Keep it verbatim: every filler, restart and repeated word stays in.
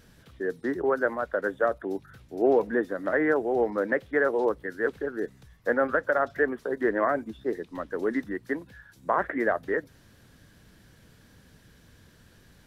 شابي ولا معناتها رجعته وهو بلا جمعيه وهو نكره وهو كذا وكذا. انا نذكر عبد السلام السيداني وعندي شاهد معناتها وليد يكن بعث لي العباد